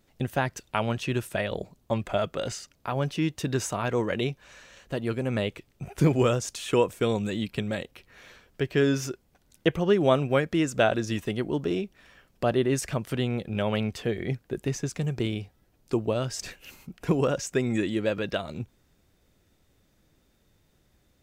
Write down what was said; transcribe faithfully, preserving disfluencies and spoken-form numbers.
In fact, I want you to fail on purpose. I want you to decide already that you're going to make the worst short film that you can make. Because it probably, one, won't be as bad as you think it will be, but it is comforting knowing too that this is going to be the worst, the worst thing that you've ever done.